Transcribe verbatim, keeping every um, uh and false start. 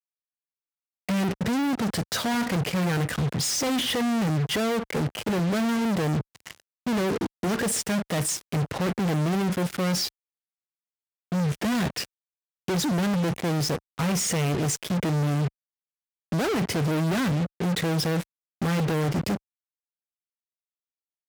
And being able to talk and carry on a conversation and joke and kid around and, you know, look at stuff that's important and meaningful for us, well, that is one of the things that I say is keeping me relatively young in terms of my ability to